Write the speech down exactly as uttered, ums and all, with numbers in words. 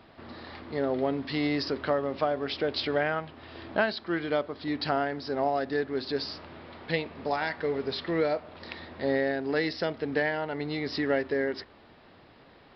you know, one piece of carbon fiber stretched around. And I screwed it up a few times, and all I did was just paint black over the screw up and lay something down. I mean, you can see right there, it's